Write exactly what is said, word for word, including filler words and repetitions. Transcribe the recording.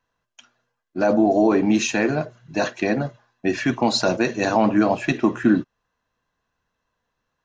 Laboureau et Michel Derquenne, mais fut conservé et rendu ensuite au culte.